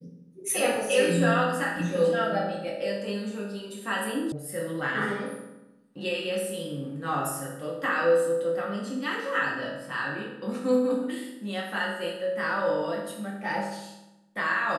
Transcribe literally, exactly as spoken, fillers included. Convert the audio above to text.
O que que será que eu Eu sei jogo, sabe o que que eu jogo, jogo? amiga? Eu tenho um joguinho de fazendinha no celular. Uhum. E aí, assim, nossa, total, eu sou totalmente engajada, sabe? Minha fazenda tá ótima, tá, tá